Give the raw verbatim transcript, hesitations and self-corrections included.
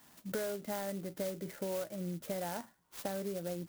broke down the day before in Jeddah, Saudi Arabia.